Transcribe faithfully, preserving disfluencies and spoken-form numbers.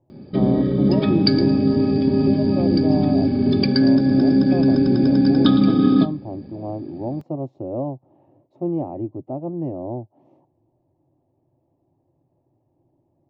우엉 썰었어요. 손이 아리고 따갑네요.